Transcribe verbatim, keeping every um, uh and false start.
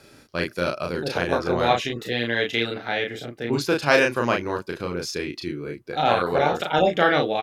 like the other tight ends. Like Washington or a Jalen Hyatt or something. Who's the tight end from like North Dakota State too? Like the, uh, Kraft. I like Darnell